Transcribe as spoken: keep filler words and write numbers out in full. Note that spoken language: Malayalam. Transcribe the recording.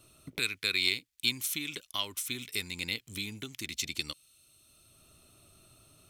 ടെറിട്ടറിയെ ഇൻഫീൽഡ്, ഔട്ട്ഫീൽഡ് എന്നിങ്ങനെ വീണ്ടും തിരിച്ചിരിക്കുന്നു.